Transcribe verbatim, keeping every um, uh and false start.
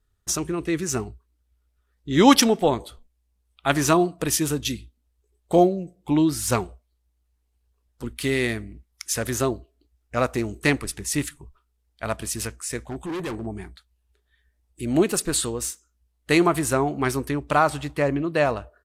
Ação que não tem visão. E último ponto. A visão precisa de conclusão. Porque se a visão ela tem um tempo específico, ela precisa ser concluída em algum momento. E muitas pessoas têm uma visão, mas não têm o prazo de término dela.